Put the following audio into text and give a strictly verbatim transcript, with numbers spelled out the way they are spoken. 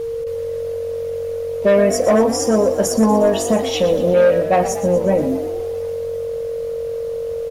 There is also a smaller section near the western rim.